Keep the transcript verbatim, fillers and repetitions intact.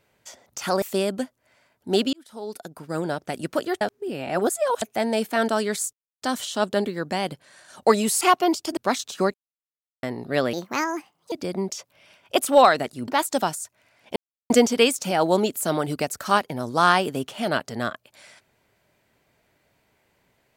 tell a fib. Maybe you told a grown-up that you put your stuff, yeah, was it? But then they found all your stuff shoved under your bed. Or you happened to the brushed your and really, well, you didn't. It's war that you best of us. And in today's tale, we'll meet someone who gets caught in a lie they cannot deny.